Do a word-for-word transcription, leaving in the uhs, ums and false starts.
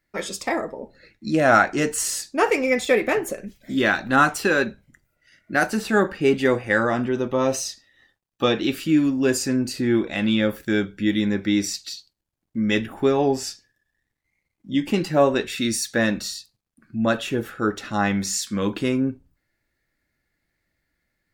It's just terrible. Yeah, it's... Nothing against Jodie Benson. Yeah, not to not to throw Paige O'Hare under the bus, but if you listen to any of the Beauty and the Beast midquels, you can tell that she's spent much of her time smoking.